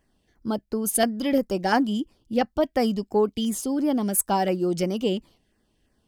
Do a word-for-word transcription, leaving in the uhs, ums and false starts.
ಮತ್ತು ಸದೃಢತೆಗಾಗಿ ಎಪ್ಪತ್ತೈದು ಕೋಟಿ ಸೂರ್ಯನಮಸ್ಕಾರ ಯೋಜನೆಗೆ